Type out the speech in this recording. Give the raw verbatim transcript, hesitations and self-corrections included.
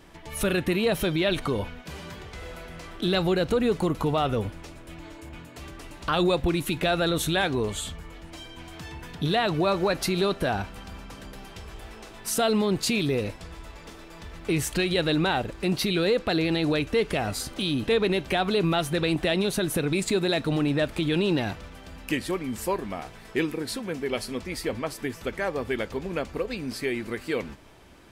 Ferretería Fevialco, Laboratorio Corcovado, Agua Purificada Los Lagos, La Guaguachilota, Salmon Chile, Estrella del Mar, en Chiloé, Palena y Guaytecas, y T V Net Cable, más de veinte años al servicio de la comunidad quillonina. Quillón Informa, el resumen de las noticias más destacadas de la comuna, provincia y región.